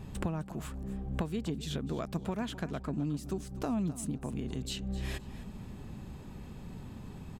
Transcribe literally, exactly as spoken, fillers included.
Polaków. Powiedzieć, że była to porażka dla komunistów, to nic nie powiedzieć.